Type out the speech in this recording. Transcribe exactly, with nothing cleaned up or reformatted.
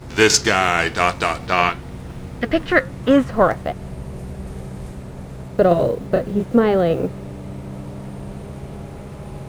this guy, dot, dot, dot. The picture is horrific. But all, but he's smiling.